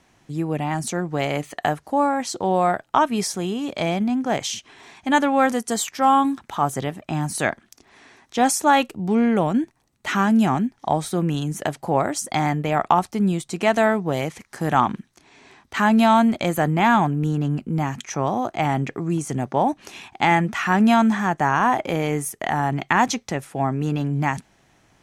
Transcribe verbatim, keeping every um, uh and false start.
You would answer with of course or obviously in English. In other words, it's a strong positive answer. Just like 물론, 당연 also means of course, and they are often used together with 그럼. 당연 is a noun meaning natural and reasonable, and 당연하다 is an adjective form meaning natural.